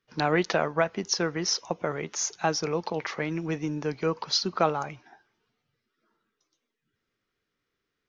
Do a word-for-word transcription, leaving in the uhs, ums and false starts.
Narita Rapid Service operates as a local train within the Yokosuka Line.